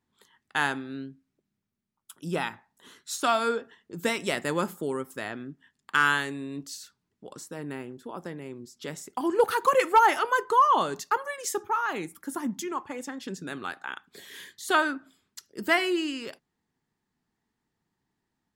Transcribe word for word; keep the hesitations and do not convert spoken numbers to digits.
Um, yeah. So, there, yeah, there were four of them. And what's their names? What are their names? Jessie. Oh, look, I got it right. Oh, my God. I'm really surprised because I do not pay attention to them like that. So, they...